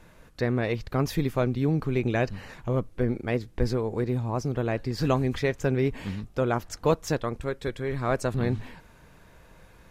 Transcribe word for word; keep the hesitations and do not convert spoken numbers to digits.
stellen mir echt ganz viele, vor allem die jungen Kollegen, leid. Mhm. Aber bei, bei so alten Hasen oder Leute, die so lange im Geschäft sind wie ich, mhm. da läuft es Gott sei Dank, toll, toll, toll, hau jetzt auf neuen. Mhm.